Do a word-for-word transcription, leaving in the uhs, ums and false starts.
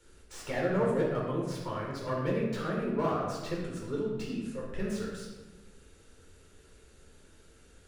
Scattered over it among the spines are many tiny rods tipped with little teeth or pincers.